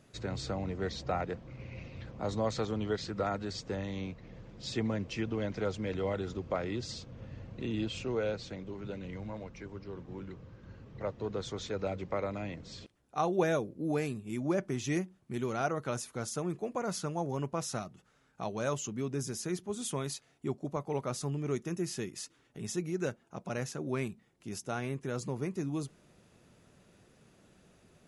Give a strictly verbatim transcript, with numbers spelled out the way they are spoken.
Extensão universitária. As nossas universidades têm se mantido entre as melhores do país e isso é, sem dúvida nenhuma, motivo de orgulho para toda a sociedade paranaense. A U E L, o U E M e o U E P G melhoraram a classificação em comparação ao ano passado. A U E L subiu dezesseis posições e ocupa a colocação número oitenta e seis. Em seguida, aparece a U E M, que está entre as noventa e duas